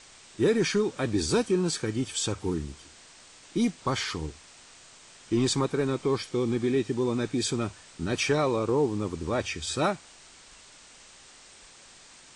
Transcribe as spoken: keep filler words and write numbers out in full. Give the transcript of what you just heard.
я решил обязательно сходить в Сокольники. И пошел. И несмотря на то, что на билете было написано «начало ровно в два часа»,